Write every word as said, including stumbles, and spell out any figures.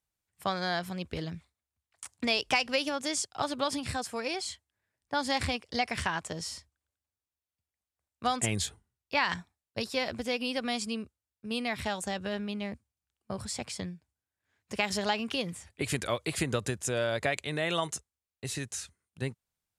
Van, uh, van die pillen. Nee, kijk, weet je wat het is? Als er belastinggeld voor is, dan zeg ik lekker gratis. Want, Eens. Ja, weet je, het betekent niet dat mensen die minder geld hebben, minder mogen seksen. Dan krijgen ze gelijk een kind. Ik vind, oh, ik vind dat dit... Uh, kijk, in Nederland is het... denk